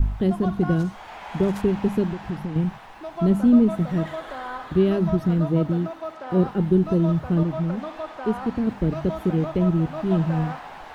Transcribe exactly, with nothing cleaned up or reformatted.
कैसर फिदा, डॉक्टर तसद्दुक हुसैन, नसीम सहर, रियाज हुसैन जैदी और अब्दुल करीम खालिद ने इस किताब पर तबसरे तहरीर किए हैं।